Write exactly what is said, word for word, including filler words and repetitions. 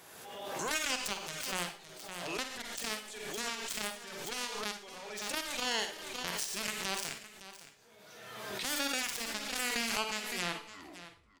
Great Olympic champion, world champion, world record holder. Steve Hall. Steve Hall.